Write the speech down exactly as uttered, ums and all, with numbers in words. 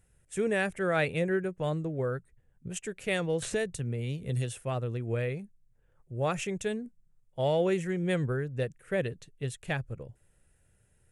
Soon after I entered upon the work, Mister Campbell said to me in his fatherly way, "Washington, always remember that credit is capital."